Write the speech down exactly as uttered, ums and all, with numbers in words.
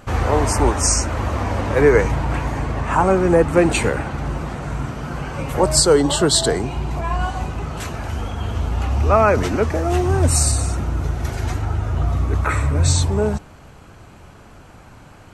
all sorts. Anyway, Halloween Adventure. What's so interesting? Blimey, look at all this. The Christmas